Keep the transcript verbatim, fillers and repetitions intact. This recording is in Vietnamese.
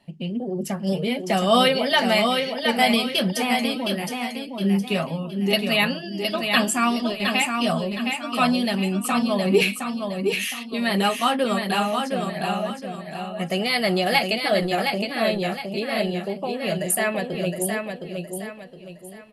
Đến ngủ chẳng ngủ nhé. Trời ơi, mỗi lần này người ta đến kiểm tra đến kiểm tra đến kiểu rén rén rén đằng sau người khác kiểu coi như là mình xong rồi đi xong rồi đi nhưng mà đâu có được đâu có được đâu. Phải tính ra là nhớ lại cái thời nhớ lại cái thời nhớ ý là cũng không hiểu tại sao mà tụi mình cũng sao mà tụi mình cũng